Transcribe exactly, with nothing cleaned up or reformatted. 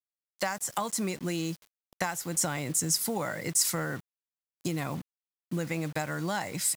that's ultimately, that's what science is for. It's for, you know, living a better life.